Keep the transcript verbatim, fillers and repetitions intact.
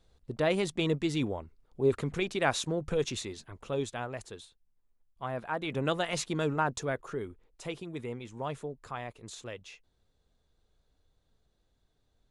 The day has been a busy one. We have completed our small purchases and closed our letters. I have added another Eskimo lad to our crew, taking with him his rifle, kayak and sledge.